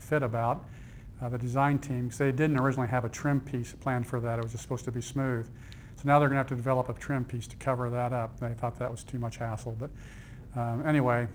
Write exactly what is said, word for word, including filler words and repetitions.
fit about, uh, the design team, because they didn't originally have a trim piece planned for that. It was just supposed to be smooth. So now they're going to have to develop a trim piece to cover that up. They thought that was too much hassle. But um, anyway,